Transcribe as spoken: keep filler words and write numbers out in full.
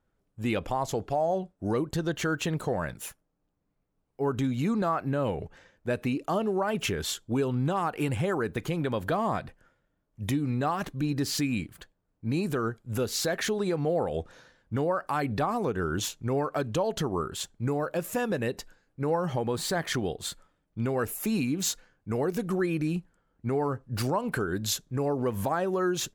The Apostle Paul wrote to the church in Corinth, "Or do you not know that the unrighteous will not inherit the kingdom of God? Do not be deceived. Neither the sexually immoral, nor idolaters, nor adulterers, nor effeminate, nor homosexuals, nor thieves, nor the greedy, nor drunkards, nor revilers,